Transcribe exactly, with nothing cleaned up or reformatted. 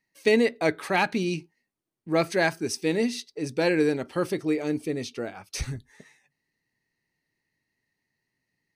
fin- a crappy rough draft that's finished is better than a perfectly unfinished draft.